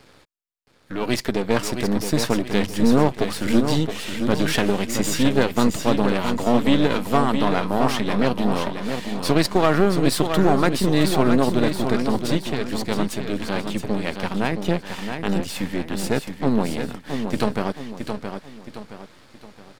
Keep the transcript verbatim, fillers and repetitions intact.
Le risque d'averse est annoncé sur les plages du Nord pour ce jeudi. Pas de chaleur excessive, vingt-trois dans l'air à Granville, vingt dans la Manche et la mer du Nord. Ce risque orageux, mais surtout en matinée sur le nord de la côte atlantique, jusqu'à vingt-sept degrés à Quiberon et à Carnac, un indice U V de sept en moyenne. Des températures